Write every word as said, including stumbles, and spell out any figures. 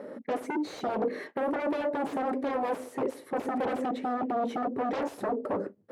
faz sentido. Eu também estava pensando que talvez fosse interessante ir no Pão de Açúcar.